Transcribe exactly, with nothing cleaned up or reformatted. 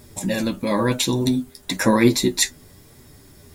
Often elaborately decorated.